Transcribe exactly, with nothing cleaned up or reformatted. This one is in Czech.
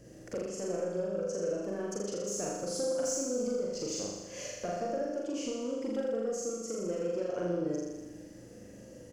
který se narodil v roce devatenáct set šedesát osm, asi nikdy nepřišel. Pachatele totiž nikdo ve vesnici neviděl ani ne.